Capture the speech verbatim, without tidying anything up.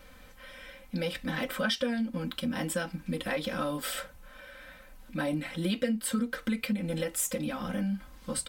Ich möchte mir heute vorstellen und gemeinsam mit euch auf mein Leben zurückblicken in den letzten Jahren, was